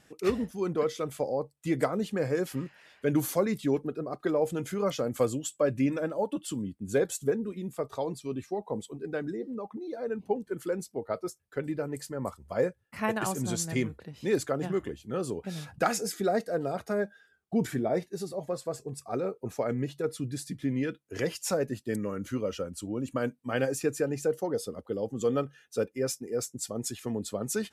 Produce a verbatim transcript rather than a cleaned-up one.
irgendwo in Deutschland vor Ort dir gar nicht mehr helfen, wenn du Vollidiot mit einem abgelaufenen Führerschein versuchst, bei denen ein Auto zu mieten. Selbst wenn du ihnen vertrauenswürdig vorkommst und in deinem Leben noch nie einen Punkt in Flensburg hattest, können die da nichts mehr machen, weil keine es ist im System. Nee, ist gar nicht ja. möglich. Ne, so. Genau. Das ist vielleicht ein Nachteil. Gut, vielleicht ist es auch was, was uns alle und vor allem mich dazu diszipliniert, rechtzeitig den neuen Führerschein zu holen. Ich meine, meiner ist jetzt ja nicht seit vorgestern abgelaufen, sondern seit erster erster zweitausendfünfundzwanzig.